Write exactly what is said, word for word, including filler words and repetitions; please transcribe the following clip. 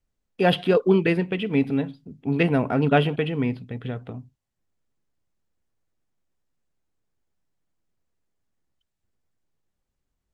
Eu acho que o inglês é impedimento, né? O inglês não, a linguagem é impedimento para ir pro Japão.